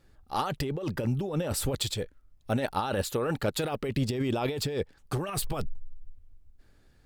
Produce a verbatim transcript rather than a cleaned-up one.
આ ટેબલ ગંદુ અને અસ્વચ્છ છે અને આ રેસ્ટોરન્ટ કચરાપેટી જેવી લાગે છે. ઘૃણાસ્પદ!